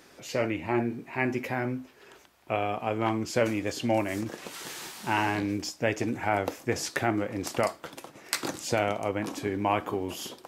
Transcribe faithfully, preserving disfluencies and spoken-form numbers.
Sony hand, Handycam uh, I rang Sony this morning and they didn't have this camera in stock, so I went to Michael's